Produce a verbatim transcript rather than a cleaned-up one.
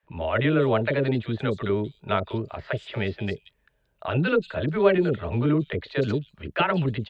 Modular వంటగదిని చూసినప్పుడు నాకు అసహ్యం వేసింది. అందులో కలిపి వాడిన రంగులు, టెక్స్చర్లు వికారం పుట్టించాయి.